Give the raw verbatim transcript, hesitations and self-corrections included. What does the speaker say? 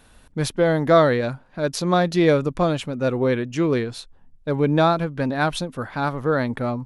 Miss Berengaria had some idea of the punishment that awaited Julius, and would not have been absent for half of her income,